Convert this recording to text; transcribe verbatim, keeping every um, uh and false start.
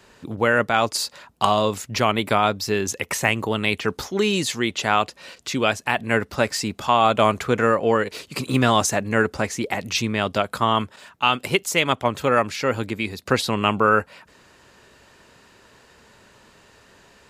whereabouts of Johnny Gobbs' exsanguine nature, please reach out to us at NerdoplexyPod on Twitter, or you can email us at nerdoplexy at gmail dot com. Um, hit Sam up on Twitter. I'm sure he'll give you his personal number.